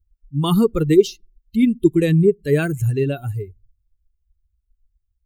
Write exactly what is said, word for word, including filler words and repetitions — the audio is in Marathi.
माह प्रदेश तीन तुकड्यांनी तयार झालेला आहे.